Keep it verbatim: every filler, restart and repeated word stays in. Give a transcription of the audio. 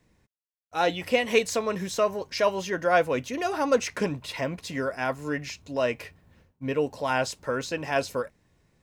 Uh, you can't hate someone who shovel shovels your driveway. Do you know how much contempt your average, like, middle-class person has for